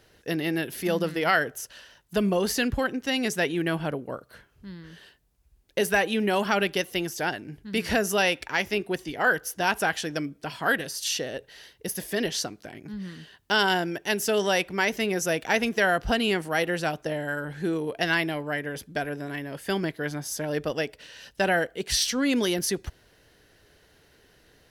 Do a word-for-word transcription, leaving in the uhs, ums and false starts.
and in a field mm-hmm. of the arts, the most important thing is that you know how to work. Mm. Is that you know how to get things done. Mm-hmm. Because like, I think with the arts, that's actually the, the hardest shit is to finish something. Mm-hmm. Um, and so like, my thing is like, I think there are plenty of writers out there who, and I know writers better than I know filmmakers necessarily, but like that are extremely and super